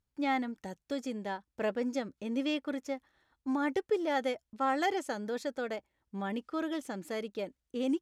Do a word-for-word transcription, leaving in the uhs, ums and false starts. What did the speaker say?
വിജ്ഞാനം, തത്ത്വചിന്ത, പ്രപഞ്ചം എന്നിവയെക്കുറിച്ച് മടുപ്പില്ലാതെ വളരെ സന്തോഷത്തോടെ മണിക്കൂറുകൾ സംസാരിക്കാൻ എനിക്ക്